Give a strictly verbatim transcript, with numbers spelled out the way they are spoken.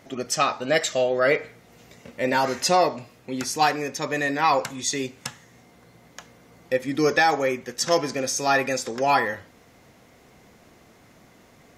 through the top, the next hole, right? And now the tub, when you're sliding the tub in and out, you see, if you do it that way, the tub is going to slide against the wire.